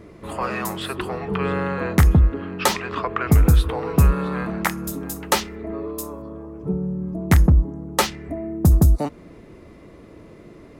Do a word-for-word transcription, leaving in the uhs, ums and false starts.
Croyais on s'est trompé, je voulais te rappeler mais laisse tomber.